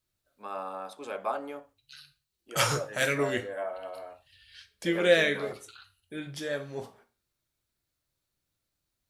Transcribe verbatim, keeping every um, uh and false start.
Ma scusa, il bagno? Io avevo la Era lui. Era... Ti era prego, il gemmo.